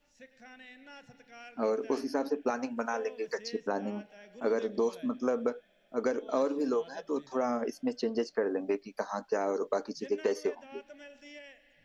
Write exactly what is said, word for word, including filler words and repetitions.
और उस हिसाब से प्लानिंग बना लेंगे, एक अच्छी प्लानिंग। अगर दोस्त मतलब अगर और भी लोग हैं तो थोड़ा इसमें चेंजेस कर लेंगे कि कहाँ क्या और बाकी चीजें कैसे होंगी।